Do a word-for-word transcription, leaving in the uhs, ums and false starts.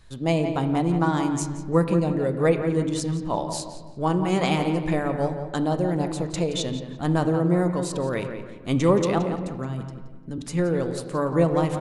It was made by many minds working under a great religious impulse. One man adding a parable, another an exhortation, another a miracle story, and George Eliot to write the materials for a real-life